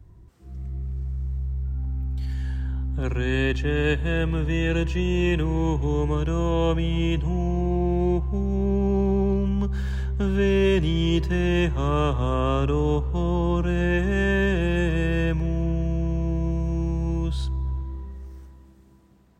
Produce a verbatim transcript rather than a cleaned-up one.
Recem Virginum Dominum, venite adoremus.